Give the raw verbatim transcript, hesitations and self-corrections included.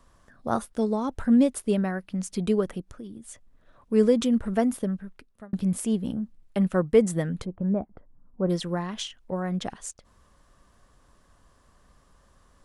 Whilst the law permits the Americans to do what they please, religion prevents them from conceiving and forbids them to commit what is rash or unjust.